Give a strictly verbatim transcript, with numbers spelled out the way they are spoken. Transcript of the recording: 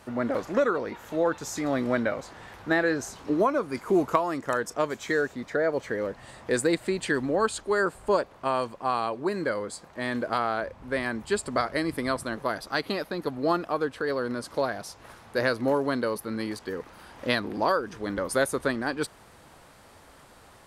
windows, literally floor to ceiling windows. And that is one of the cool calling cards of a Cherokee travel trailer, is they feature more square foot of uh, windows and uh, than just about anything else in their class. I can't think of one other trailer in this class that has more windows than these do, and large windows. That's the thing, not just